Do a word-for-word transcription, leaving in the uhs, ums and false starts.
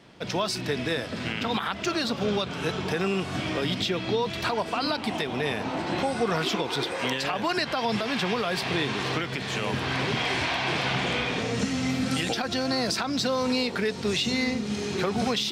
좋았을 텐데 음. 조금 앞쪽에서 포구가 되는 위치였고 타구가 빨랐기 때문에 포구를 할 수가 없었습니다. 예. 잡아냈다고 한다면 정말 나이스 플레이인 거죠. 그렇겠죠. 일 차전에 삼성이 그랬듯이 결국은